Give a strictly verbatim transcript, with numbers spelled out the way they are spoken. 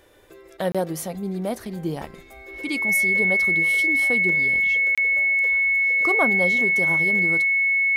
Un verre de cinq millimètres est l'idéal. Puis il est conseillé de mettre de fines feuilles de liège. Comment aménager le terrarium de votre